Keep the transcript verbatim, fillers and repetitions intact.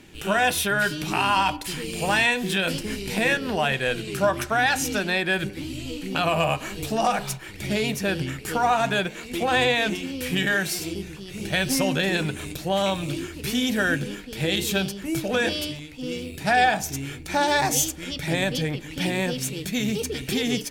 Pressured, popped, plangent, pin-lighted, procrastinated, uh, plucked, painted, prodded, planned, pierced, penciled in, plumbed, petered, patient, flipped, passed, passed, panting, pants, peaked, peaked,